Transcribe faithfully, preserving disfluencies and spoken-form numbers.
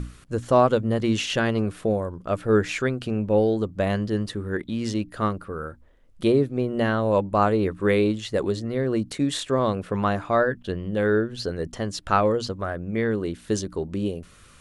The thought of Nettie's shining form, of her shrinking bold abandon to her easy conqueror, gave me now a body of rage that was nearly too strong for my heart and nerves and the tense powers of my merely physical being.